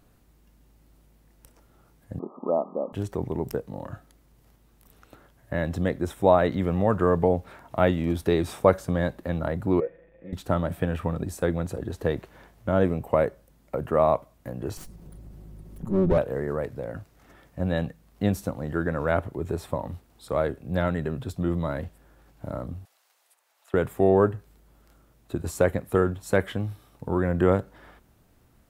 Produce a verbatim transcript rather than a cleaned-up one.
And just wrap that just a little bit more. And to make this fly even more durable, I use Dave's Flex-Cement and I glue it. Each time I finish one of these segments, I just take not even quite a drop and just glue that area right there. And then instantly you're going to wrap it with this foam. So I now need to just move my um, thread forward to the second, third section where we're going to do it.